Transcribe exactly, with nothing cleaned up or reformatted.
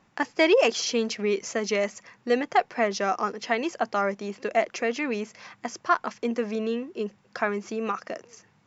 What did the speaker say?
A steady exchange rate suggests limited pressure on Chinese authorities to add treasuries as part of intervening in currency markets.